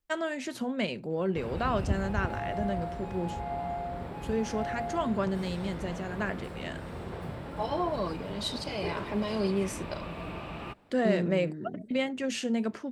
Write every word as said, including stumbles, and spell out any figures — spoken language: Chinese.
相当于是从美国流到加拿大来的那个瀑布，所以说它壮观的那一面在加拿大这边。哦，原来是这样，还蛮有意思的。对，嗯、美国那边就是那个瀑